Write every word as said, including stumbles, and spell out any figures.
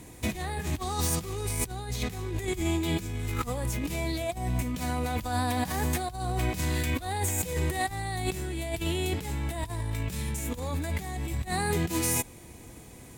Карпов с кусочком дыни, хоть мне лет и маловато, восседаю я, ребята, словно капитан пусть.